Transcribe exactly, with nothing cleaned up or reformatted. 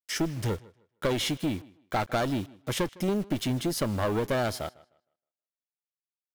शुद्ध, कैशिकी, काकाली अशा तीन पिचींची संभाव्यताय आसा.